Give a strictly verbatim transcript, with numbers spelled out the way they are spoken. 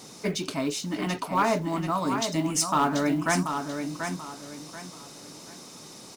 education and acquired more knowledge than his father and grandfather and grandfather and grandfather.